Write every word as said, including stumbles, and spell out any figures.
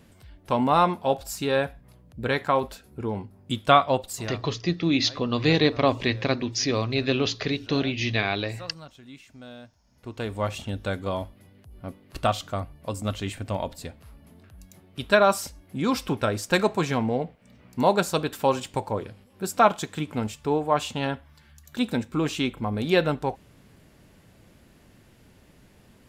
to mam opcję Breakout Room. I ta opcja che costituiscono vere e proprie traduzioni dello scritto originale. Zaznaczyliśmy tutaj właśnie tego ptaszka, odznaczyliśmy tą opcję. I teraz już tutaj z tego poziomu mogę sobie tworzyć pokoje. Wystarczy kliknąć tu właśnie, kliknąć plusik, mamy jeden pokój.